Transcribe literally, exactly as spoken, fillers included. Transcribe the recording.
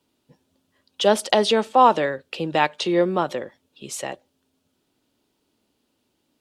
"Just as your father came back to your mother," he said.